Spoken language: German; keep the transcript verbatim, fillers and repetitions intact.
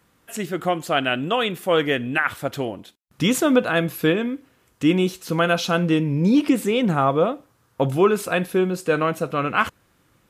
Herzlich willkommen zu einer neuen Folge Nachvertont. Diesmal mit einem Film, den ich zu meiner Schande nie gesehen habe, obwohl es ein Film ist, der neunzehnhundertneunundachtzig